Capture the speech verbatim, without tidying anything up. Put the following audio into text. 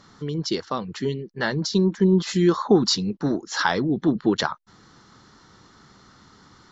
国民解放军南京军区后勤部财务部部长。